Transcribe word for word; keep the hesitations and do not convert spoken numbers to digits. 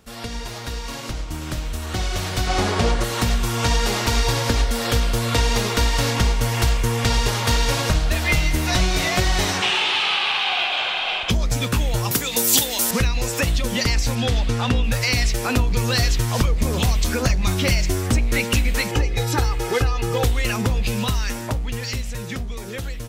I'm on the edge, I know the ledge. I work real hard to collect my cash. Tick, tick, tick, tick, take the time. When I'm going, I'm going for mine. Open your ears and you will hear it.